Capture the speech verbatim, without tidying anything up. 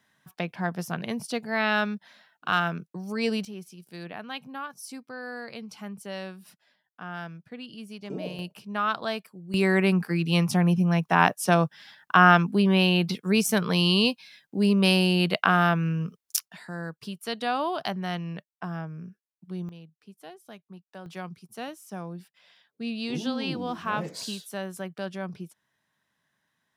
Baked Harvest on Instagram. Um, really tasty food and like not super intensive, um, pretty easy to make, not like weird ingredients or anything like that. So, um, we made recently, we made, um, her pizza dough and then, um, we made pizzas, like make build your own pizzas. So we've, we usually Ooh, will have nice. pizzas, like build your own pizza.